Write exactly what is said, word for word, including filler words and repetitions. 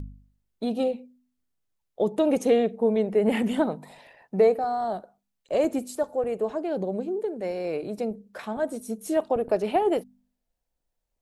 이게 어떤 게 제일 고민되냐면 내가 애 뒤치다꺼리도 하기가 너무 힘든데 이젠 강아지 뒤치다꺼리까지 해야 돼.